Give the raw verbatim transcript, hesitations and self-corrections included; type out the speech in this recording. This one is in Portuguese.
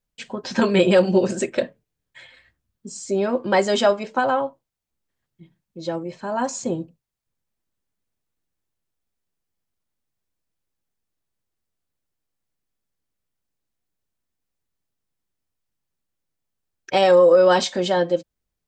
Escuto também a música. Sim, eu- mas eu já ouvi falar, já ouvi falar sim. É, eu, eu acho que eu já devo.